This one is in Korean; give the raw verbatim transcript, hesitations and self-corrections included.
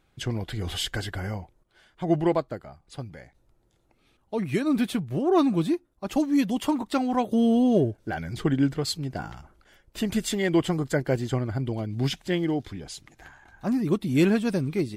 저는 어떻게 여섯 시까지 가요? 하고 물어봤다가 선배. 아, 얘는 대체 뭘 하는 거지? 아, 저 위에 노천극장 오라고. 라는 소리를 들었습니다. 팀피칭의 노천극장까지 저는 한동안 무식쟁이로 불렸습니다. 아니, 근데 이것도 이해를 해줘야 되는 게, 이제,